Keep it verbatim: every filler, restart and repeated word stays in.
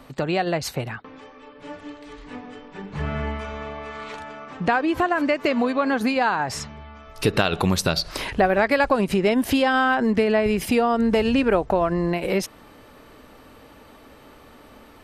Editorial La Esfera. David Alandete, muy buenos días. ¿Qué tal? ¿Cómo estás? La verdad que la coincidencia de la edición del libro con este